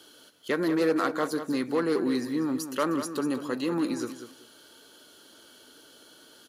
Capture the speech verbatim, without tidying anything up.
Я намерен оказывать наиболее уязвимым странам столь необходимую из